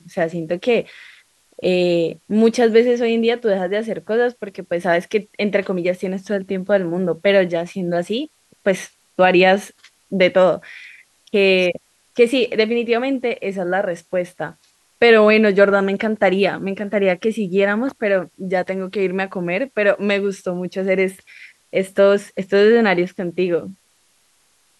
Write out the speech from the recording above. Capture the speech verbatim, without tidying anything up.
O sea, siento que eh, muchas veces hoy en día tú dejas de hacer cosas porque pues sabes que entre comillas tienes todo el tiempo del mundo, pero ya siendo así, pues tú harías de todo. Que, que sí, definitivamente esa es la respuesta. Pero bueno, Jordan, me encantaría, me encantaría que siguiéramos, pero ya tengo que irme a comer, pero me gustó mucho hacer es- estos, estos escenarios contigo.